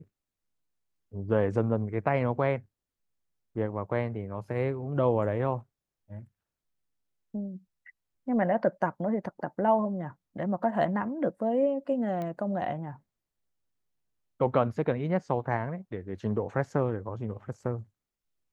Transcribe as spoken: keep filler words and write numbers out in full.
Rồi dần dần cái tay nó quen, việc và quen thì nó sẽ cũng đâu vào đấy thôi. Đấy. Ừ. Nhưng mà nếu thực tập nữa thì thực tập lâu không nhỉ, để mà có thể nắm được với cái nghề công nghệ nhỉ? Cậu cần sẽ cần ít nhất sáu tháng đấy để để trình độ fresher, để có trình độ fresher.